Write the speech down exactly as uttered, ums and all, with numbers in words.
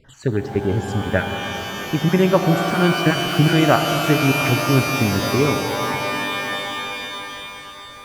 압수수색을 재개했습니다. 이 국민의힘과 공수처는 지난 금요일 압수수색이 결정을 짓고 있는데요.